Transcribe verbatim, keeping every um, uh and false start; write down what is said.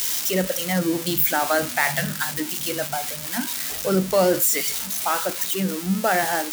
கீழே பார்த்தீங்கன்னா Ruby flower pattern, அதுக்கு கீழே பார்த்தீங்கன்னா ஒரு பேர்ல் செட். பார்க்கறதுக்கே ரொம்ப அழகாக